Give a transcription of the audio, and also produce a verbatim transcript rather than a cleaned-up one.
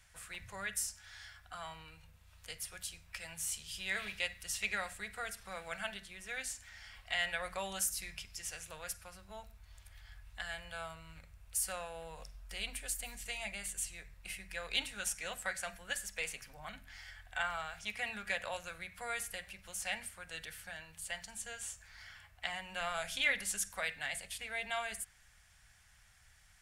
of reports. Um, that's what you can see here. We get this figure of reports per one hundred users, and our goal is to keep this as low as possible. And um, so the interesting thing, I guess, is you, if you go into a skill, for example, this is Basics one, uh, you can look at all the reports that people send for the different sentences. And uh, here, this is quite nice. Actually, right now, it's